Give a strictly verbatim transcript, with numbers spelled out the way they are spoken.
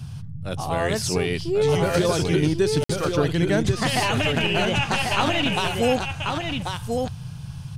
That's oh, very that's sweet. So cute. Do you feel like you need this if you start drinking again? I'm gonna need it. I'm gonna need full. I'm gonna need full